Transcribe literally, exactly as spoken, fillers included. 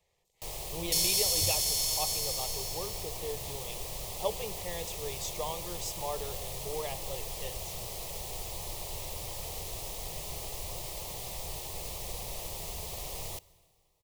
And we immediately got to talking about the work that they're doing, helping parents raise stronger, smarter, and more athletic kids.